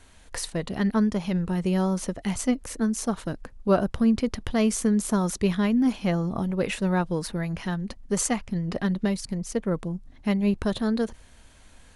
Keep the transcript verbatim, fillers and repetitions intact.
Oxford and under him by the Earls of Essex and Suffolk, were appointed to place themselves behind the hill on which the rebels were encamped. The second and most considerable Henry put under the